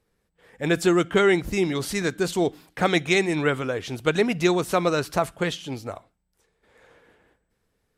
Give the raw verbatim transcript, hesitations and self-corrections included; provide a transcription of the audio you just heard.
And it's a recurring theme. You'll see that this will come again in Revelations. But let me deal with some of those tough questions now.